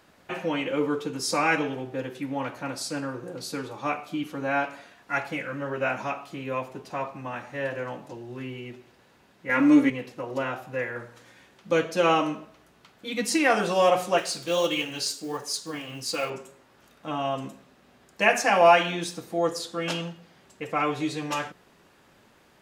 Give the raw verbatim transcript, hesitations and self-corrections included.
point over to the side a little bit if you want to kind of center this. There's a hotkey for that. I can't remember that hotkey off the top of my head, I don't believe. Yeah, I'm moving it to the left there. But um, you can see how there's a lot of flexibility in this fourth screen. So um, that's how I use the fourth screen if I was using my